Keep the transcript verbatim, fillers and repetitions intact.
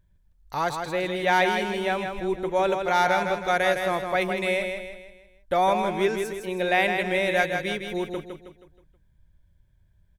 ऑस्ट्रेलियाई नियम फुटबॉल प्रारंभ करय सँ पहिने टॉम विल्स इंग्लैंडमे रग्बी फुटबॉल